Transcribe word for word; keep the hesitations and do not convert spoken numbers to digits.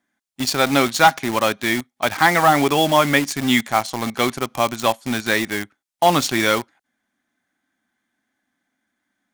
He said I'd know exactly what I'd do. I'd hang around with all my mates in Newcastle and go to the pub as often as they do. Honestly though,